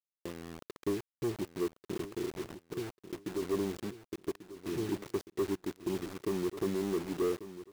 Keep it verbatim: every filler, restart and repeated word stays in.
dovolím říct, že přesto, že ty tom někomu nebude